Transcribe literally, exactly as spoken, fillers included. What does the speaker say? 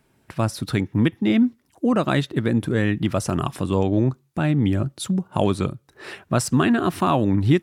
was zu trinken mitnehmen oder reicht eventuell die Wassernachversorgung bei mir zu Hause? Was meine Erfahrungen hier